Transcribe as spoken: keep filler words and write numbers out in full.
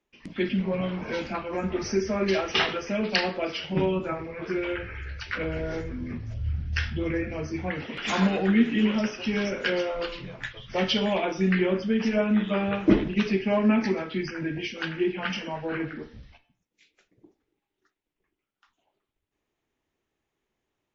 فکر می‌کنم تقریباً دو سه سالی از مدرسه رو فقط بچه‌ها در مورد دوره نازی‌ها می‌خونن. اما امید این هست که بچه‌ها از این یاد بگیرن و دیگه تکرار نکنن توی زندگیشون یک همچین مواردی رو.